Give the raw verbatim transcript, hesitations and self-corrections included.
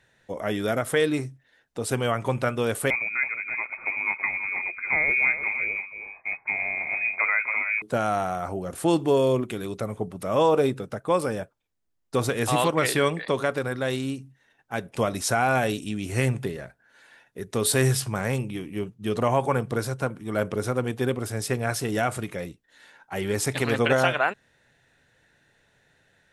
ayudar a Félix. Entonces me van contando de Félix. Gusta jugar fútbol, que le gustan los computadores y todas estas cosas ya. Entonces esa Ok, información ok. toca tenerla ahí actualizada y, y vigente ya. Entonces, man, yo, yo, yo trabajo con empresas, tam- la empresa también tiene presencia en Asia y África y hay veces Es que una me empresa toca, grande.